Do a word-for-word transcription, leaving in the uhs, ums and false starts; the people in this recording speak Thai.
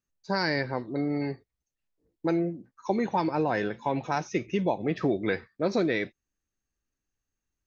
ใช่ครับมันมันเขามีความอร่อยและความคลาสสิกที่บอกไม่ถูกเลยแล้วส่วนใหญ่